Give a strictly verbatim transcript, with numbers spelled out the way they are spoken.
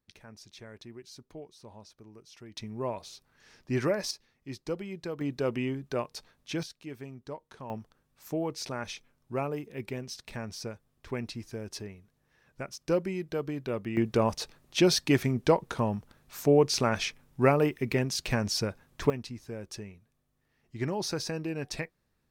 cancer charity which supports the hospital that's treating Ross. The address is www.justgiving.com forward slash rally against cancer twenty thirteen. That's www.justgiving.com forward slash rally against cancer twenty thirteen. You can also send in a text